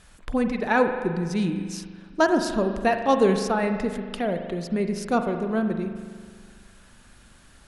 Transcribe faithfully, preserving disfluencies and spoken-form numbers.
pointed out the disease. Let us hope that other scientific characters may discover the remedy.